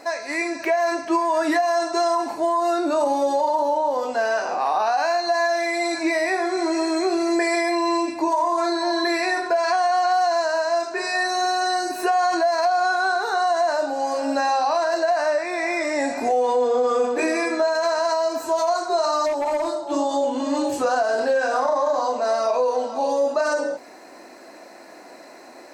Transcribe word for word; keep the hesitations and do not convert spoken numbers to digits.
إن كادوا يدخلون عليهم من كل باب سلام عليكم بما صبرتم فنعم عقبى